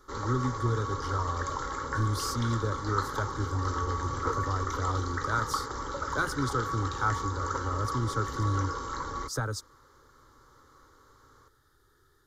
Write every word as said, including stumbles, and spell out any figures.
really good at a job and you see that you're effective in the world and you provide value, that's that's when you start feeling passionate about your job. That's when you start feeling satisfied.